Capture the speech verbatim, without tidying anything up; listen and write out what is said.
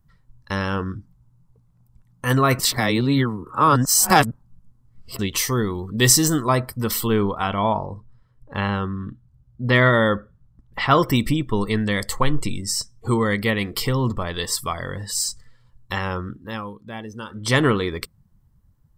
Um, and like highly unsadly true. This isn't like the flu at all. Um, there are healthy people in their twenties who are getting killed by this virus. Um, now, that is not generally the case.